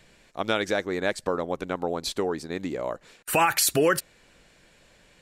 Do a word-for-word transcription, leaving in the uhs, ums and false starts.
I'm not exactly an expert on what the number one stories in India are. Fox Sports